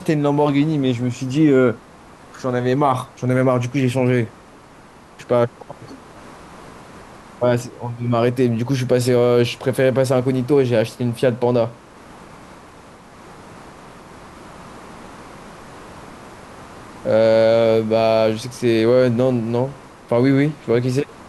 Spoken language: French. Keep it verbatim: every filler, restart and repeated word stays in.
C'était une Lamborghini, mais je me suis dit, euh, j'en avais marre. J'en avais marre, du coup, j'ai changé. Je sais pas. Ouais, c'est- on devait m'arrêter. Du coup, je suis passé, euh, je préférais passer incognito et j'ai acheté une Fiat Panda. Euh, bah, je sais que c'est. Ouais, non, non. Enfin, oui, oui, je vois qui c'est.